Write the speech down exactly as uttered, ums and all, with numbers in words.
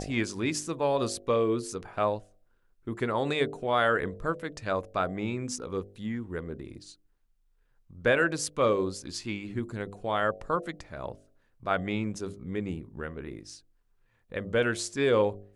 He is least of all disposed of health, who can only acquire imperfect health by means of a few remedies. Better disposed is he who can acquire perfect health by means of many remedies. And better still